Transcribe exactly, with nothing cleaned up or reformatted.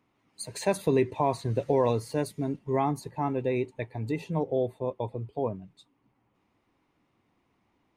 Successfully passing the oral assessment grants a candidate a conditional offer of employment.